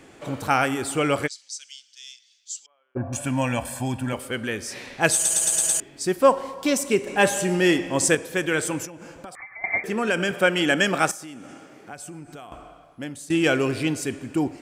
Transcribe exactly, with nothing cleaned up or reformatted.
contrarier soit leur responsabilité, soit justement leur faute ou leur faiblesse. C'est fort. Qu'est-ce qui est assumé en cette fête de l'Assomption? Parce que effectivement de la même famille, la même racine, Assumpta, même si à l'origine c'est plutôt